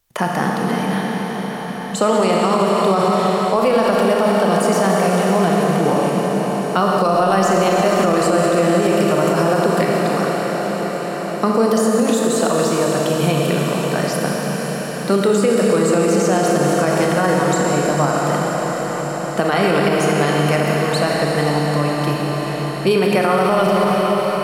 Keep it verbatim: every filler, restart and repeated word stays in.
hätääntyneinä. Solmujen aukottua ovilakat levattavat sisäänkäyden molemmin puolin. Aukkoa valaisevien petrolisoittujen liekit ovat vähällä tukehtua. On kuin tässä myrskyssä olisi jotakin henkilökohtaista. Tuntuu siltä, kuin se olisi säästänyt kaiken raivonsa heitä varten. Tämä ei ole ensimmäinen kerta, kun sähköt menevät poikki. Viime kerralla valot